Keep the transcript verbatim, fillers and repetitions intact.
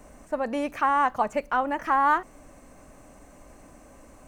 สวัสดีค่ะขอเช็คเอาท์นะคะ